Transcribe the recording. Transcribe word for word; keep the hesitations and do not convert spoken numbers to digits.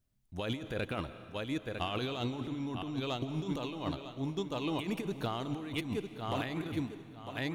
വലിയ തിരക്കാണ്, വലിയ തിരക്ക്. ആളുകൾ അങ്ങോട്ടും ഇങ്ങോട്ടും ഉന്തും തള്ളുമാണ്, ഉന്തും തള്ളുമാണ്. എനിക്കത് കാണുമ്പോഴേക്കും എനിക്കത് ഭയങ്കര